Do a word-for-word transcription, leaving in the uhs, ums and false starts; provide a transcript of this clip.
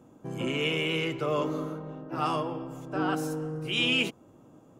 Jedoch auf das die